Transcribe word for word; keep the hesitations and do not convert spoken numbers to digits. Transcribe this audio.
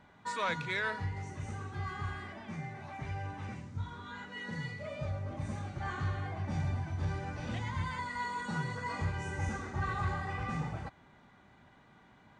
Looks like here.